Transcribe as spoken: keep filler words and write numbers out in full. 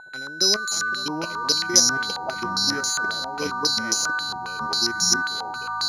Anandwan Ashram